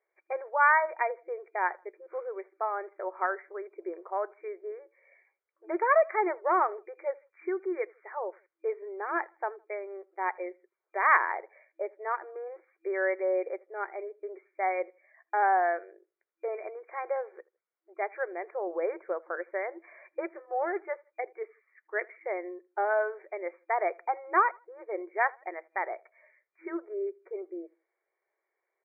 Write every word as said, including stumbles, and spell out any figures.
And why I think that the people who respond so harshly to being called cheugy, they got it kind of wrong, because cheugy itself is not something that is bad. It's not mean-spirited. It's not anything said um, in any kind of detrimental way to a person. It's more just a description of an aesthetic, and not even just an aesthetic. Cheugy can be